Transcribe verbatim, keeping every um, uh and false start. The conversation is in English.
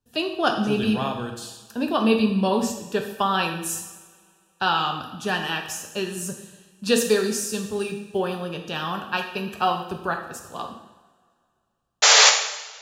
I think what Julia maybe Roberts. I think what maybe most defines um, Gen X is just very simply boiling it down. I think of The Breakfast Club.